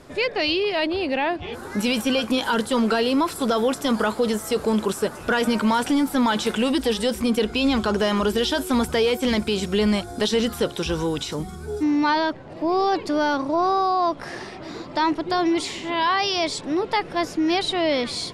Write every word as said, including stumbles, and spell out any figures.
Где-то и они играют. Девятилетний Артем Галимов с удовольствием проходит все конкурсы. Праздник Масленицы мальчик любит и ждет с нетерпением, когда ему разрешат самостоятельно печь блины. Даже рецепт уже выучил. Молоко, творог, там потом мешаешь, ну так смешиваешь.